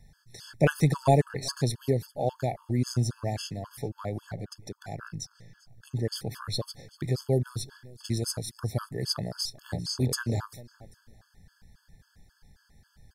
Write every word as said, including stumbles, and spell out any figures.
But I think a lot of grace, because we have all got reasons and rationale for why we have addictive patterns. I'm grateful for ourselves, because Lord knows Jesus has profound grace on us. Um, we tend to have